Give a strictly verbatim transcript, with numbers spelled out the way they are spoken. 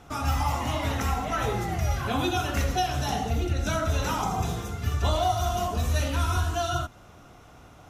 And we're going to declare that, that he deserves it all. Oh, we say hallelujah.